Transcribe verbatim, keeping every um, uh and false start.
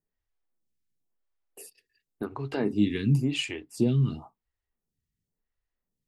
能够代替人体血浆啊？